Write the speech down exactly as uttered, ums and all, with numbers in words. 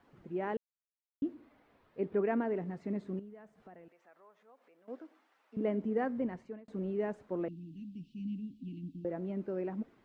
industrial, el Programa de las Naciones Unidas para el Desarrollo, PNUD, y la Entidad de Naciones Unidas por la Igualdad de Género y el Empoderamiento de las Mujeres.